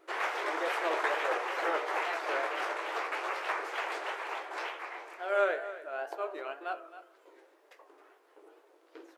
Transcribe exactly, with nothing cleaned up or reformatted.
All right, uh, Smokey, you want to come up?